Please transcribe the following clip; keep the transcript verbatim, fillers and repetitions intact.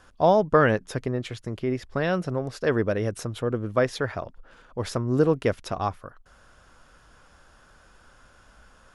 All Burnett took an interest in Katie's plans, and almost everybody had some sort of advice or help, or some little gift to offer.